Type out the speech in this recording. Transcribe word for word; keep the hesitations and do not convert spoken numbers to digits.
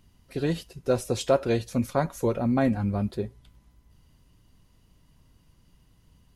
Gericht, das das Stadtrecht von Frankfurt am Main anwandte.